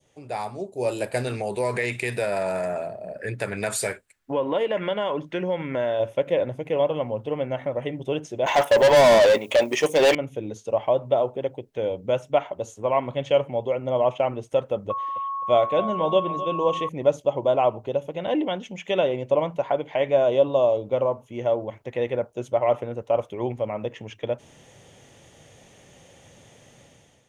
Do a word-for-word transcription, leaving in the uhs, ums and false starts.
دعموك ولا كان الموضوع جاي كده انت من نفسك؟ والله لما انا قلت لهم آه، فاكر انا فاكر مره لما قلت لهم ان احنا رايحين بطوله سباحه، فبابا يعني كان بيشوفني دايما في الاستراحات بقى وكده كنت بسبح، بس طبعا ما كانش يعرف موضوع ان انا ما بعرفش اعمل ستارت اب ده. فكان الموضوع بالنسبه له هو شايفني بسبح وبلعب وكده، فكان قال لي ما عنديش مشكله، يعني طالما انت حابب حاجه يلا جرب فيها، وانت كده كده بتسبح وعارف ان انت بتعرف تعوم فما عندكش مشكله.